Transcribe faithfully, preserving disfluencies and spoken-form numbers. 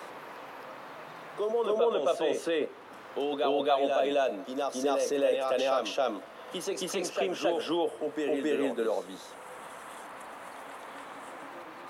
Comment ne, Comment pas, ne pas penser au Garo Paylan, Pinar Selek, Taner Akcham, qui s'expriment chaque jour au péril, au péril de leur vie.